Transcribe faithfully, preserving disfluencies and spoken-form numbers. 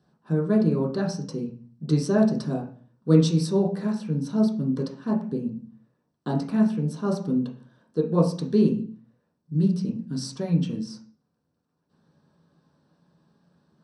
Her ready audacity deserted her when she saw Catherine's husband that had been, and Catherine's husband that was to be, meeting as strangers.